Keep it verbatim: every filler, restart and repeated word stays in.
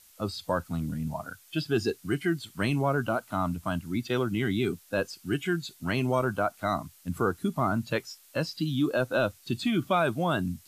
of sparkling rainwater. Just visit richards rainwater dot com to find a retailer near you. That's richards rainwater dot com. And for a coupon, text S T U F F to two five one